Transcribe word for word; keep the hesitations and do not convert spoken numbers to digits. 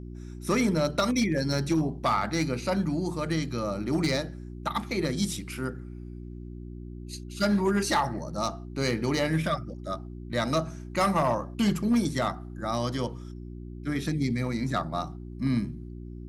所以呢，当地人呢就把这个山竹和这个榴莲搭配在一起吃。山竹是下火的，对，榴莲是上火的，两个刚好对冲一下，然后就对身体没有影响了。嗯。